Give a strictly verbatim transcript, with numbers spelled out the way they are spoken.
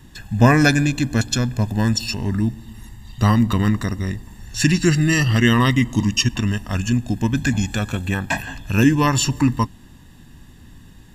बाण लगने के पश्चात भगवान स्वलोक धाम गमन कर गए। श्री कृष्ण ने हरियाणा के कुरुक्षेत्र में अर्जुन को पवित्र गीता का ज्ञान रविवार शुक्ल पक्ष